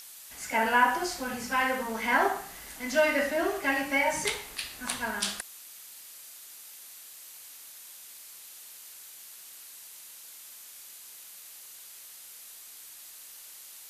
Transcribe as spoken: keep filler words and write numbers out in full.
Scarlatos for his valuable help. Enjoy the film. Καλή θέαση. Να είστε καλά.